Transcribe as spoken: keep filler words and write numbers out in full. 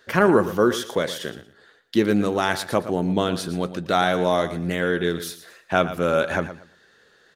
kind of reverse question, given the last couple of months and what the dialogue and narratives have uh, have